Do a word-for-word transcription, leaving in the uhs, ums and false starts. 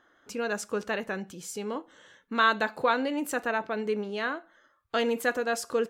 continuo ad ascoltare tantissimo, ma da quando è iniziata la pandemia ho iniziato ad ascoltare